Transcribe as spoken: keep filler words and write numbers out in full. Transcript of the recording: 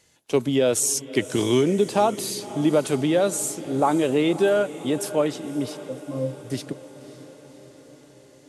Tobias gegründet hat. Lieber Tobias, lange Rede. Jetzt freue ich mich, dich